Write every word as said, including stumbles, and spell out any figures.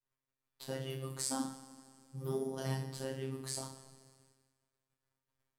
Tørrbuksa, nå er tørrbuksa.